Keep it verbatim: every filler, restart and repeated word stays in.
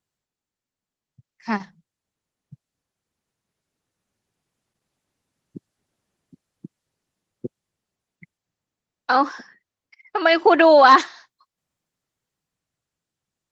ค่ะเอ้าทำไมครูดุอ่ะ